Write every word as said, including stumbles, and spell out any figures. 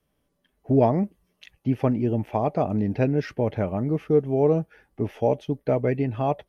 Huang, die von ihrem Vater an den Tennissport herangeführt wurde, bevorzugt dabei den Hardball.